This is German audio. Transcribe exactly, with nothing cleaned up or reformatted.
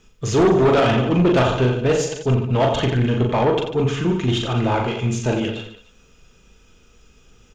So wurde eine unbedachte West- und Nordtribüne gebaut und Flutlichtanlage installiert.